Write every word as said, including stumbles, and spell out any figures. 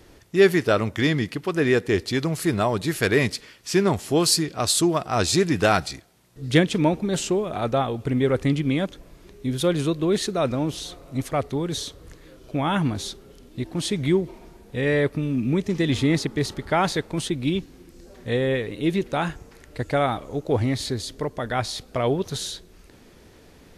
e evitar um crime que poderia ter tido um final diferente se não fosse a sua agilidade. De antemão começou a dar o primeiro atendimento e visualizou dois cidadãos infratores com armas e conseguiu, é, com muita inteligência e perspicácia, conseguir é, evitar que aquela ocorrência se propagasse para outras